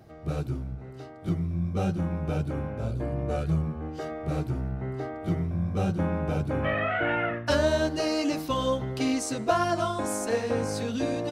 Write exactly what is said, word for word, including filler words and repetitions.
Badum, dum badum badum badum badum badum dum badum badum. Un éléphant qui se balançait sur une